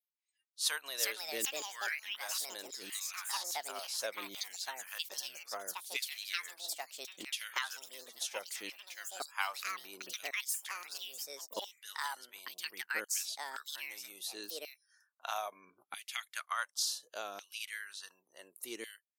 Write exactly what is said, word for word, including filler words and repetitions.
Certainly there's Certainly been there's more investment, investment in the last seven, uh, seven years than there had been in the prior fifty years in terms of new construction, in terms of housing being built, in terms of uses, old buildings being repurposed for new uses. Um, I talked to arts uh, leaders and, and theater